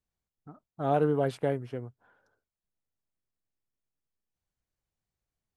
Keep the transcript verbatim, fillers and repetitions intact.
Harbi başkaymış ama.